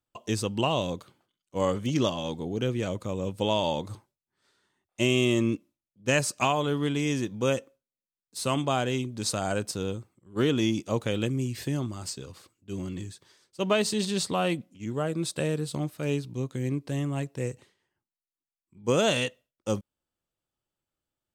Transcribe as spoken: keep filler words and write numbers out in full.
it's a blog or a vlog or whatever y'all call it, a vlog. And that's all it really is. But somebody decided to really, okay, let me film myself doing this. So basically it's just like you writing status on Facebook or anything like that. But